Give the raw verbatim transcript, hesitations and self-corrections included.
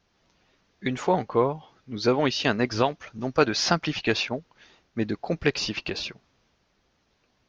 Une fois encore, nous avons ici un exemple non pas de simplification, mais de complexification.